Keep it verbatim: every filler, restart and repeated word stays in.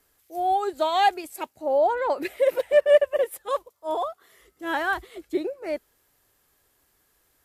Ôi giời, bị sập hố rồi. Bị sập hố. Trời ơi, chính vì